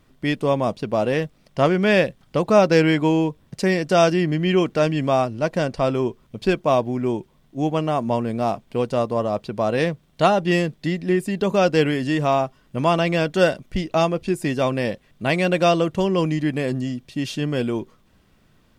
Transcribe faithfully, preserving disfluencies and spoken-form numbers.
ပေးသွားမှာဖြစ်ပါတယ်ဒါပေမဲ့ဒုက္ခသည်တွေကိုအချိန်အကြာကြီးမိမိတို့တိုင်းပြည်မှာလက်ခံထားလို့မဖြစ်ပါဘူးလို့ဦးဝဏ္ဏမောင်လွင်ကပြောကြားသွားတာဖြစ်ပါတယ်ဒါအပြင်ဒီလေစီဒုက္ခသည်တွေအရေးဟာမြန်မာနိုင်ငံအတွက်ဖိအားမဖြစ်စေကြောင်းနဲ့နိုင်ငံတကာလှုပ်ထုံးလုံနည်းတွေနဲ့အညီဖြေရှင်းမယ်လို့